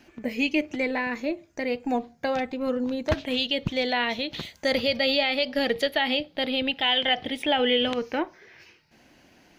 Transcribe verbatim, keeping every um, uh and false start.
दही घेतलेला आहे, तर एक मोठं वाटी भरून मी इथं दही घेतलेला आहे। तर हे दही आहे घरचंच आहे, तर हे मी काल रात्रीच लावलेलं होतं।